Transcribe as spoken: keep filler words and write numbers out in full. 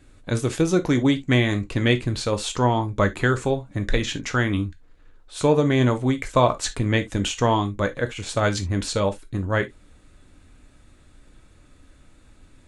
As the physically weak man can make himself strong by careful and patient training, so the man of weak thoughts can make them strong by exercising himself in right